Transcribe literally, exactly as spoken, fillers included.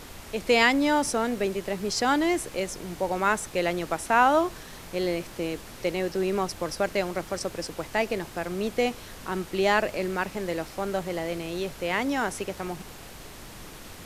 Este año son veintitrés millones, es un poco más que el año pasado. El, este, tuvimos por suerte un refuerzo presupuestal que nos permite ampliar el margen de los fondos de la D N I este año, así que estamos